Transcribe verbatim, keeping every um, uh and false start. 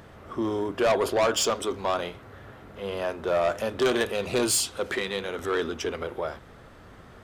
who dealt with large sums of money and, uh, and did it, in his opinion, in a very legitimate way.